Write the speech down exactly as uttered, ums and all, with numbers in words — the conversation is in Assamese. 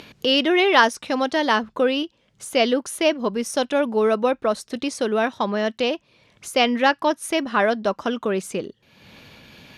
এইদৰে ৰাজক্ষমতা লাভ কৰি চেলুকছে ভৱিষ্যতৰ গৌৰৱৰ প্ৰস্তুতি চলোৱাৰ সময়তে চেণ্ড্ৰাকটছে ভাৰত দখল কৰিছিল।